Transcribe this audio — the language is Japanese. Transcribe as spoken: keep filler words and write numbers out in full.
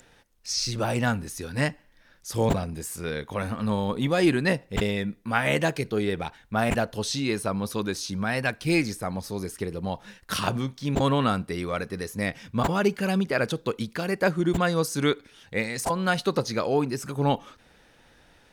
芝居なんですよね。そうなんです。これあのいわゆるね、えー、前田家といえば前田利家さんもそうですし、前田慶次さんもそうですけれども、歌舞伎者なんて言われてですね、周りから見たらちょっとイカれた振る舞いをする、えー、そんな人たちが多いんですが、この